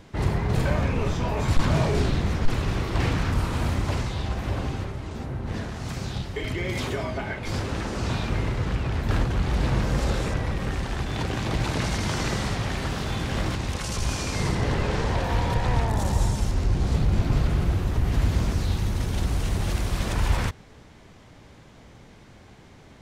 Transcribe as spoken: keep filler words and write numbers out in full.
Engage jump packs.